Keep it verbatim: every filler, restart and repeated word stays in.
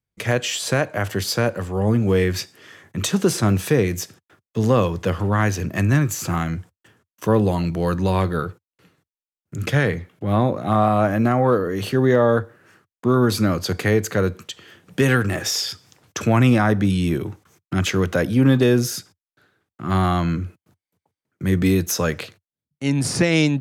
Catch set after set of rolling waves until the sun fades below the horizon, and then it's time for a longboard lager. Okay, well, uh, and now we're here we are, brewer's notes, okay? It's got a t- bitterness, twenty I B U. Not sure what that unit is. Um, maybe it's like... Insane